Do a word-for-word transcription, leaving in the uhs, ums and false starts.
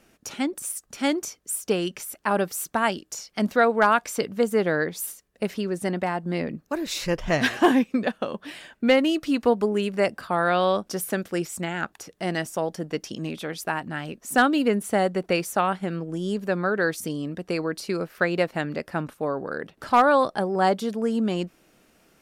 tent, tent stakes out of spite and throw rocks at visitors if he was in a bad mood. What a shithead. I know. Many people believe that Carl just simply snapped and assaulted the teenagers that night. Some even said that they saw him leave the murder scene, but they were too afraid of him to come forward. Carl allegedly made